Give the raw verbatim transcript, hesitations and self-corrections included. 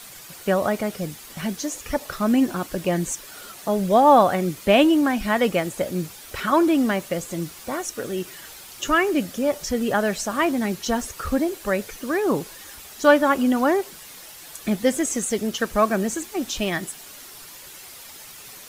I felt like I could had just kept coming up against a wall and banging my head against it and pounding my fist and desperately trying to get to the other side, and I just couldn't break through. So I thought, you know what? If this is his signature program, this is my chance.